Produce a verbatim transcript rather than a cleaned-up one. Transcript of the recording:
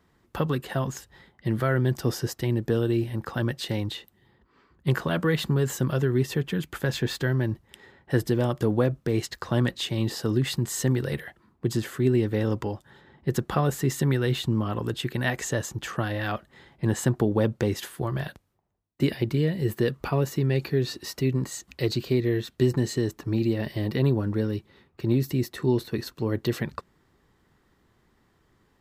public health, environmental sustainability, and climate change. In collaboration with some other researchers, Professor Sturman has developed a web-based climate change solution simulator, which is freely available. It's a policy simulation model that you can access and try out in a simple web-based format. The idea is that policymakers, students, educators, businesses, the media, and anyone really can use these tools to explore different